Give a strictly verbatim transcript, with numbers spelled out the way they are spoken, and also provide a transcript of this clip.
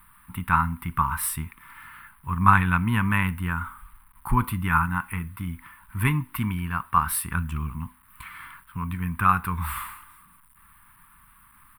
di tanti passi. Ormai la mia media quotidiana è di ventimila passi al giorno. Sono diventato